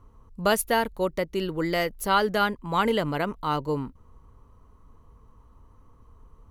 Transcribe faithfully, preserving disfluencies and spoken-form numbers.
பஸ்தார் கோட்டத்தில் உள்ள சால் தான் மாநில மரம் ஆகும்.